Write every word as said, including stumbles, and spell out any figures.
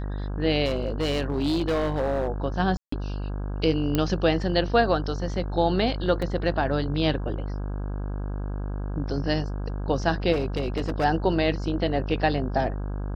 de, de ruidos o cosas así, eh, no se puede encender fuego, entonces se come lo que se preparó el miércoles. Entonces, cosas que, que, que se puedan comer sin tener que calentar.